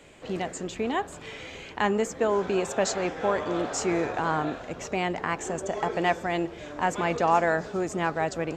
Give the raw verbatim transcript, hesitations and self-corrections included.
Peanuts and tree nuts. And this bill will be especially important to um, expand access to epinephrine, as my daughter, who is now graduating